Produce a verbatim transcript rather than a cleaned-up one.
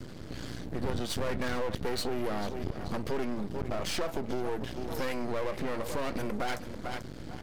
Because it's right now, it's basically, uh, I'm putting a shuffleboard thing right up here in the front and in the back,